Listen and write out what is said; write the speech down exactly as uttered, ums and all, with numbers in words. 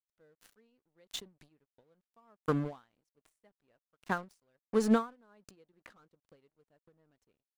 free, rich, and beautiful, and far from wise, with Sepia for counselor, was not an idea to be contemplated with equanimity.